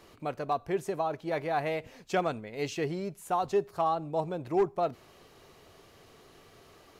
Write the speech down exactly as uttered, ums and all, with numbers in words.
मरतबा फिर से वार किया गया है। चमन में शहीद साजिद खान मोहम्मद रोड पर